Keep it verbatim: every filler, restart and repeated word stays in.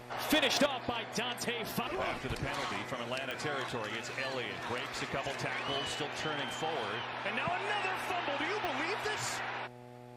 Finished off by Dante Fowler. After the penalty from Atlanta territory, it's Elliott. Breaks a couple tackles, still turning forward. And now another fumble. Do you believe this?